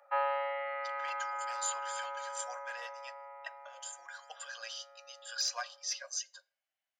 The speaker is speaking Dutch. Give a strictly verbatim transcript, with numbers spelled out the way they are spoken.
Ik weet hoeveel zorgvuldige voorbereidingen en uitvoerig overleg in dit verslag is gaan zitten.